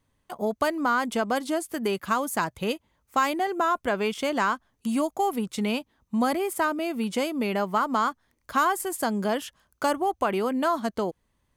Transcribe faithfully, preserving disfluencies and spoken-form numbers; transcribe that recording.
ઓપનમાં જબરજસ્ત દેખાવ સાથે ફાઇનલમાં પ્રવેશેલા યોકોવિચને મરે સામે વિજય મેળવવામાં ખાસ સંઘર્ષ કરવો પડ્યો ન હતો.